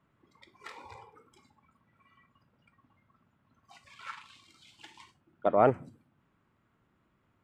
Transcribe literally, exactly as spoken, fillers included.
Cắt Oan.